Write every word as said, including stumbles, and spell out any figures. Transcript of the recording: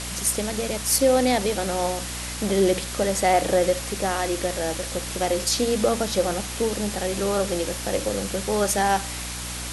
Il sistema di areazione, avevano delle piccole serre verticali per, per coltivare il cibo, facevano a turni tra di loro, quindi per fare qualunque cosa.